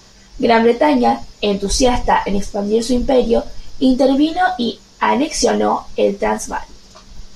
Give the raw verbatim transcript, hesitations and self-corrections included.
Gran Bretaña, entusiasta en expandir su imperio, intervino y anexionó el Transvaal.